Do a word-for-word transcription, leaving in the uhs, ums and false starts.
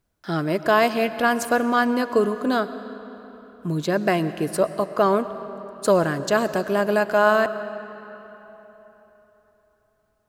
हांवें काय हें ट्रांस्फर मान्य करूंक ना. म्हज्या बँकेचो अकावंट चोरांच्या हाताक लागला काय?